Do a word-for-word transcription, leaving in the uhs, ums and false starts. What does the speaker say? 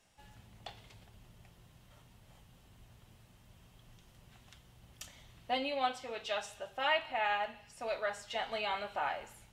Then you want to adjust the thigh pad so it rests gently on the thighs.